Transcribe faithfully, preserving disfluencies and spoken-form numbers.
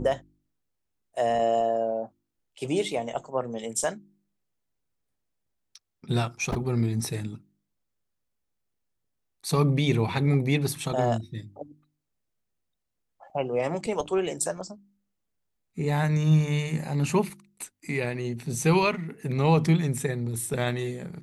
ده آه كبير يعني أكبر من الإنسان؟ لا مش اكبر من الانسان، لا. بس هو كبير، هو حجمه كبير بس مش اكبر من آه الانسان. حلو، يعني ممكن يبقى طول الإنسان مثلا؟ يعني انا شفت يعني في الصور ان هو طول انسان، بس يعني